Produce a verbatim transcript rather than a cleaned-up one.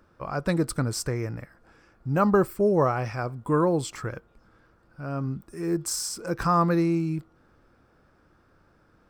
I think it's going to stay in there. Number four, I have Girls Trip. Um, it's a comedy.